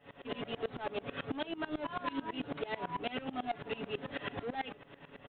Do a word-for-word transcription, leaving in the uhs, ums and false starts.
dito sa amin. May mga freebies yan. Merong mga freebies. Like,